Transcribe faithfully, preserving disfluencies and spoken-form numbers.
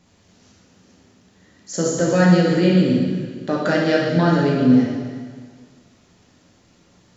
Создавание времени, пока не обманывай меня.